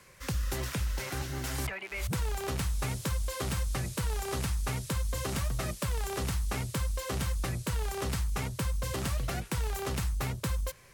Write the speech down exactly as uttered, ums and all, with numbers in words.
Dirty bit.